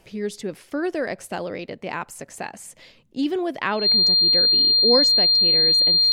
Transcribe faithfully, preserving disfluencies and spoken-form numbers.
appears to have further accelerated the app's success, even without a Kentucky Derby or spectators and